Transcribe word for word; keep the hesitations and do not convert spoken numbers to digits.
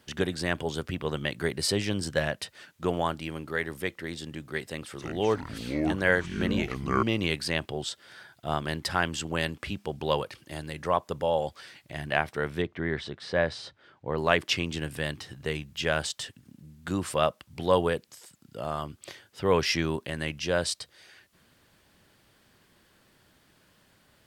There's good examples of people that make great decisions that go on to even greater victories and do great things for the Lord. And there are many, many examples um, and times when people blow it and they drop the ball, and after a victory or success or a life-changing event, they just goof up, blow it, um, throw a shoe, and they just